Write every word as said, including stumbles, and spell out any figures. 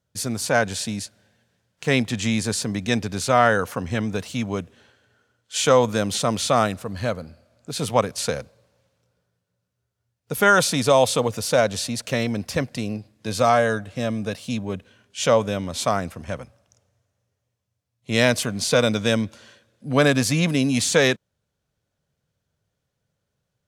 and the Sadducees came to Jesus and began to desire from him that he would show them some sign from heaven. This is what it said. The Pharisees also with the Sadducees came and tempting desired him that he would show them a sign from heaven. He answered and said unto them, when it is evening, ye say,